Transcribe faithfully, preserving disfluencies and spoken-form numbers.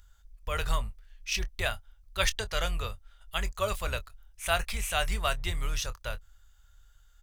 पडघम, शिट्ट्या, कष्टतरंग आणि कळफलक सारखी साधी वाद्ये मिळू शकतात.